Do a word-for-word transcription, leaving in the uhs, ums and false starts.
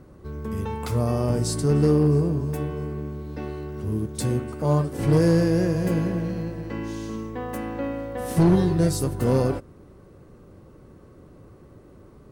In Christ alone, who took on flesh, fullness of God.